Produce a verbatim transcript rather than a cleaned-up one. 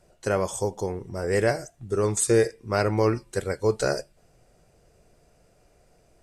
Trabajó con madera, bronce, mármol, terracota.